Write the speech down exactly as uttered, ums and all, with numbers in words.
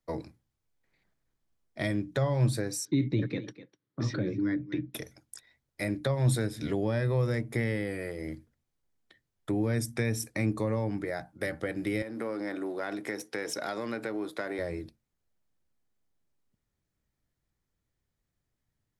Entonces, Y ticket. Ok. sí, un ticket. Entonces, luego de que tú estés en Colombia, dependiendo en el lugar que estés, ¿a dónde te gustaría ir?